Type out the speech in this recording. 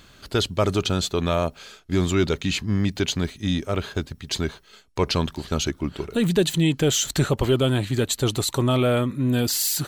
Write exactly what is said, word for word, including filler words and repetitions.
Też bardzo często nawiązuje do jakichś mitycznych i archetypicznych początków naszej kultury. No i widać w niej też, w tych opowiadaniach widać też doskonale